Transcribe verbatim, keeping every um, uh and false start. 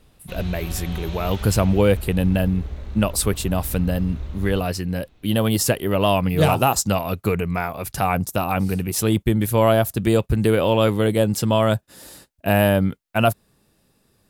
amazingly well, because I'm working and then not switching off and then realising that, you know, when you set your alarm and you're yeah. like, that's not a good amount of time that I'm going to be sleeping before I have to be up and do it all over again tomorrow. Um, and I've